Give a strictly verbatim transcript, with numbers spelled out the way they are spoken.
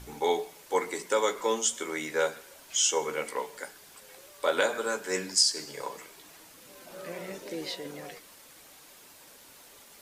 porque estaba construida sobre roca. Palabra del Señor. Gloria a ti, Señor.